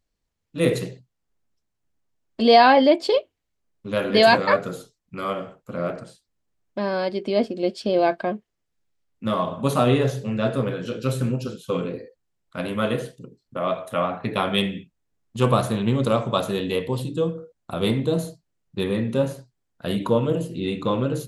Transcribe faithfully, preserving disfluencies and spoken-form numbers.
Leche. ¿Le dabas leche La de leche para vaca? gatos. No, no, para gatos. Ah, yo te iba a decir leche de vaca. No, vos sabías un dato. Mira, yo, yo sé mucho sobre animales, pero traba- trabajé también. Yo pasé en el mismo trabajo, pasé del depósito a ventas, de ventas a e-commerce y de e-commerce